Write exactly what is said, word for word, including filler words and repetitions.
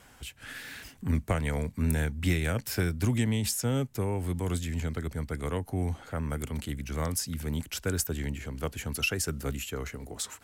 panią Biejat. Drugie miejsce to wybory z dziewięćdziesiątego piątego roku. Hanna Gronkiewicz-Waltz i wynik czterysta dziewięćdziesiąt dwa tysiące sześćset dwadzieścia osiem głosów.